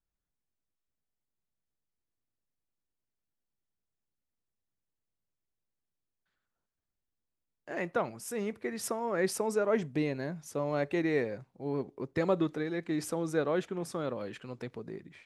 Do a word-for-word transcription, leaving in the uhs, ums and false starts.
É, então, sim, porque eles são, eles são os heróis B, né? São aquele. O, o tema do trailer é que eles são os heróis que não são heróis, que não têm poderes.